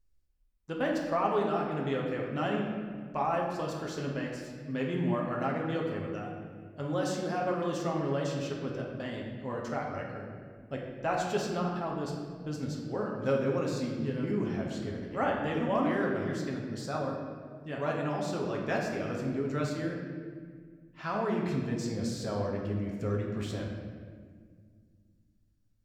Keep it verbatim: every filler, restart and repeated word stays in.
the bank's probably not going to be okay with ninety-five plus percent of banks, maybe more, are not going to be okay with that unless you have a really strong relationship with that bank or a track record. Like, that's just not how this business works. No, they want to see you, know? you have skin in the game. Right, they, they don't care about your skin in the seller. Yeah. Right, and also, like, that's the other thing to address here. How are you convincing a seller to give you thirty percent